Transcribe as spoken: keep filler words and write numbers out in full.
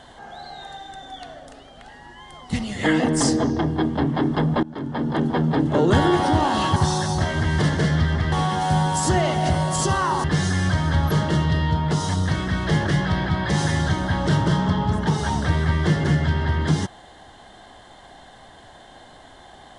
Can you hear it? Eleven o'clock. Tick tock.